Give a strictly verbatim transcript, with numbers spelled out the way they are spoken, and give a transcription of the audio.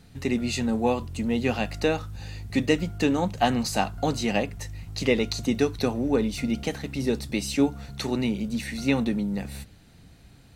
Television Award du meilleur acteur que David Tennant annonça en direct qu'il allait quitter Doctor Who à l'issue des quatre épisodes spéciaux tournés et diffusés en deux mille neuf.